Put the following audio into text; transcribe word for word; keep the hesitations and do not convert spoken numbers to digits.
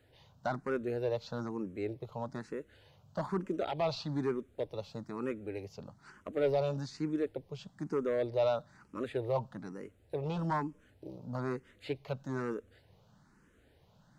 তারপরে দুই হাজার এক সালে যখন বিএনপি ক্ষমতায় আসে তখন কিন্তু আবার শিবিরের উৎপাত রাজনীতি অনেক বেড়ে গেছিল। আপনারা জানেন যে শিবির একটা প্রশিক্ষিত দল যারা মানুষের রগ কেটে দেয়, নির্মম ভাবে শিক্ষার্থীদের